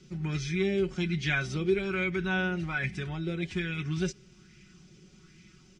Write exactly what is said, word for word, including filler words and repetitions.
بازی خیلی جذابی رو ارائه بدن و احتمال داره که روز